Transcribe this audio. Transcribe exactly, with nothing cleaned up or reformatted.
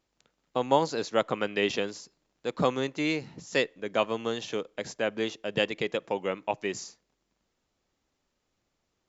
Amongst its recommendations, the committee said the government should establish a dedicated programme office